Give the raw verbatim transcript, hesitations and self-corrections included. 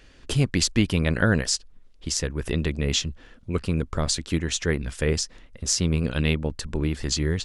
"Can't be speaking in earnest," he said with indignation, looking the prosecutor straight in the face and seeming unable to believe his ears.